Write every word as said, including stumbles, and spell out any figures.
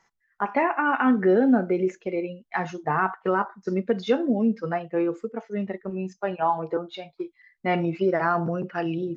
Até a, a gana deles quererem ajudar, porque lá, putz, eu me perdia muito, né? Então eu fui para fazer um intercâmbio em espanhol, então eu tinha que, né, me virar muito ali,